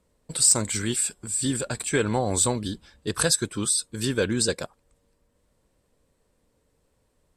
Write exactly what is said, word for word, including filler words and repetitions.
trente-cinq Juifs vivent actuellement en Zambie et presque tous vivent à Lusaka.